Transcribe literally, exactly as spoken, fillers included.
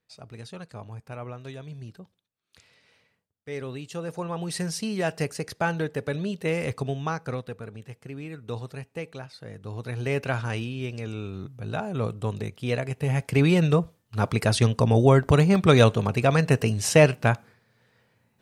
aplicaciones que vamos a estar hablando ya mismito. Pero dicho de forma muy sencilla, TextExpander te permite, es como un macro, te permite escribir dos o tres teclas, eh, dos o tres letras ahí en el, ¿verdad? Lo, donde quiera que estés escribiendo, una aplicación como Word, por ejemplo, y automáticamente te inserta